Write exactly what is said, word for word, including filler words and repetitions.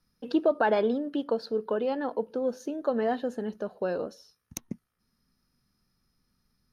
El equipo paralímpico surcoreano obtuvo cinco medallas en estos Juegos.